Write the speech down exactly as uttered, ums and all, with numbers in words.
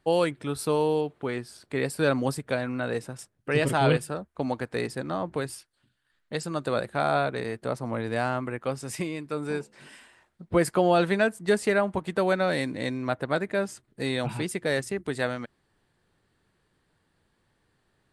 O incluso, pues, quería estudiar música en una de esas. Pero ya Súper sabes, cool. ¿no? Como que te dicen, no, pues, eso no te va a dejar, eh, te vas a morir de hambre, cosas así. Entonces, pues, como al final yo sí era un poquito bueno en, en matemáticas y en Ajá. física y así, pues ya me